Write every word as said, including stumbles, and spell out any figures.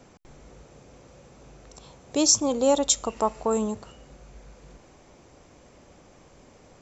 песня лерочка покойник